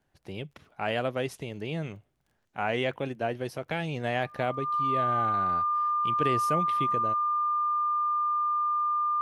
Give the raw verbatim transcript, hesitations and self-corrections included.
tempo, aí ela vai estendendo, aí a qualidade vai só caindo, aí acaba que a impressão que fica da